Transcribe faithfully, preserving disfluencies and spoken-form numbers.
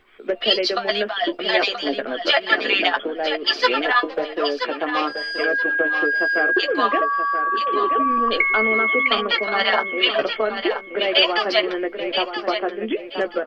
በተለይ ደግሞ እነሱ ከተማ የመጡበት ሰፈር ነገር አኑና ሶስት አመት ሆኗል። ይቅርቷል ግራ ይገባታል የሆነ ነገር የታብባታል እንጂ ነበር